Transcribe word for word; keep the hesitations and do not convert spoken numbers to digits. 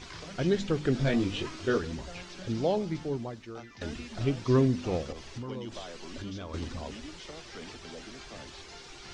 I missed her companionship very much, and long before my journey ended, I had grown tall, morose, and melancholy.